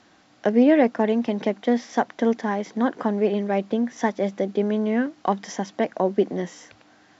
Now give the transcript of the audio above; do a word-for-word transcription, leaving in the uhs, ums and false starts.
A video recording can capture subtleties not conveyed in writing, such as the demeanour of the suspect or witness.